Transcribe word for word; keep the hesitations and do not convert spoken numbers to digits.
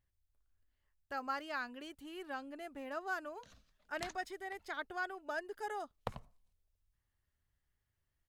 તમારી આંગળીથી રંગને ભેળવવાનું અને પછી તેને ચાટવાનું બંધ કરો.